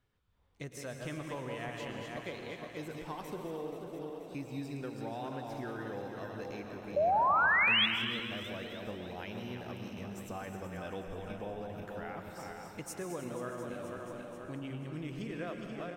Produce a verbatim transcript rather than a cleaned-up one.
It's a chemical reaction. Okay, is it possible he's using the raw material of the atropine and using it as like the lining of the inside of a metal Pokeball that he crafts? It still wouldn't work. When you when you heat it up,